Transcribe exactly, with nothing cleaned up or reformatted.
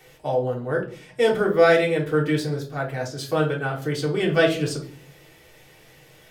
all one word. And providing and producing this podcast is fun but not free, so we invite you to support